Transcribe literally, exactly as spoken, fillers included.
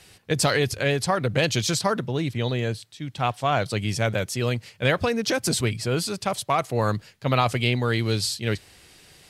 It's hard. It's it's hard to bench. It's just hard to believe he only has two top fives. Like he's had that ceiling, and they're playing the Jets this week, so this is a tough spot for him coming off a game where he was, you know,